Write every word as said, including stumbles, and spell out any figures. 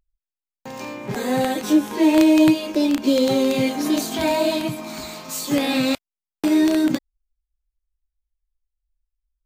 But your faith and gives me strength, strength.